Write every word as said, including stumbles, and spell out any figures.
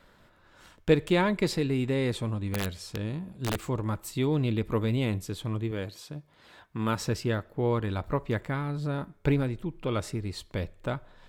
Perché anche se le idee sono diverse, le formazioni e le provenienze sono diverse, ma se si ha a cuore la propria casa, prima di tutto la si rispetta